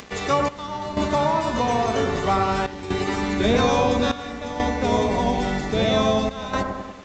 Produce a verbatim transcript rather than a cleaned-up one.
Go along the border ride. Stay all night, don't go home. Stay all night.